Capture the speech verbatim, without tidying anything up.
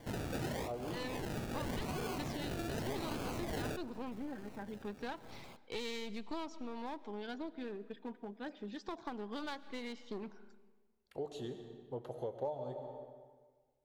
Ah oui. euh, En fait, je suis, je suis dans le principe, j'ai un peu grandi avec Harry Potter. Et du coup, en ce moment, pour une raison que, que je comprends pas, je suis juste en train de remater les films. Ok, bon, pourquoi pas, hein.